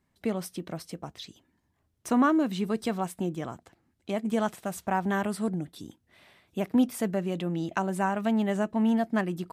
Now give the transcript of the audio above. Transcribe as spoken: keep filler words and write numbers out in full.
Dospělosti prostě patří. Co máme v životě vlastně dělat? Jak dělat ta správná rozhodnutí? Jak mít sebevědomí, ale zároveň nezapomínat na lidi